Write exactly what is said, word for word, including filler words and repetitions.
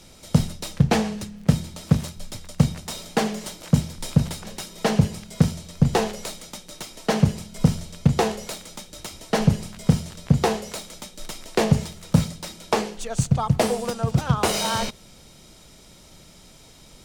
Just stop fooling around.